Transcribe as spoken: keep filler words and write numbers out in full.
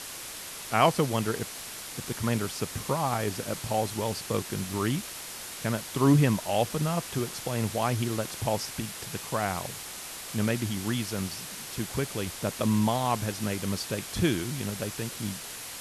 I also wonder if, if the commander's surprise at Paul's well-spoken Greek kind of threw him off enough to explain why he lets Paul speak to the crowd. You know, maybe he reasons too quickly that the mob has made a mistake too. You know, they think he